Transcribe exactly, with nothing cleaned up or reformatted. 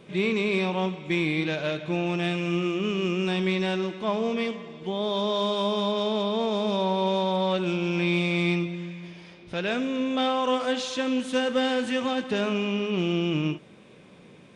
يهدني ربي لأكونن من القوم الضالين فلما رأى الشمس بازغة